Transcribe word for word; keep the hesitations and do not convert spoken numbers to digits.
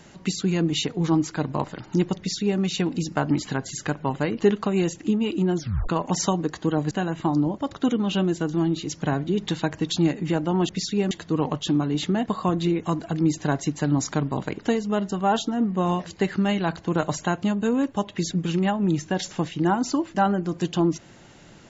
Podpisujemy się Urząd Skarbowy, nie podpisujemy się Izba Administracji Skarbowej, tylko jest imię i nazwisko osoby, która w telefonu, pod który możemy zadzwonić i sprawdzić, czy faktycznie wiadomość wpisujemy, którą otrzymaliśmy, pochodzi od administracji celno-skarbowej. To jest bardzo ważne, bo w tych mailach, które ostatnio były, podpis brzmiał Ministerstwo Finansów, dane dotyczące